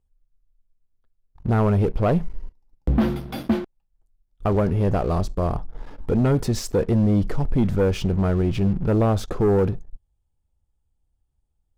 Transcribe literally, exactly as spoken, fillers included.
Now when I hit play, I won't hear that last bar. But notice that in the copied version of my region, the last chord